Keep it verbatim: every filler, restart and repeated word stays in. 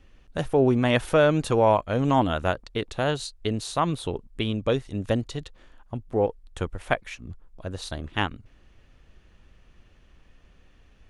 Therefore we may affirm to our own honour that it has in some sort been both invented and brought to perfection by the same hand.